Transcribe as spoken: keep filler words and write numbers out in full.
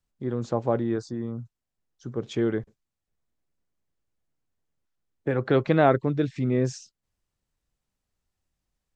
Ir a un safari así, súper chévere. Pero creo que nadar con delfines